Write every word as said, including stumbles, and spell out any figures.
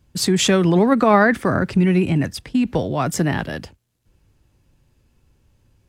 Sue showed little regard for our community and its people, Watson added.